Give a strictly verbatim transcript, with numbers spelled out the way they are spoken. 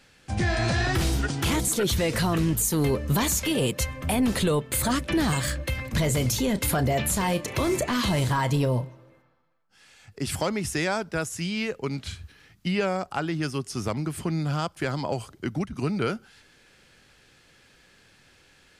Herzlich willkommen zu Was geht? N-Club fragt nach. Präsentiert von der Zeit und Ahoi Radio. Ich freue mich sehr, dass Sie und ihr alle hier so zusammengefunden habt. Wir haben auch gute Gründe.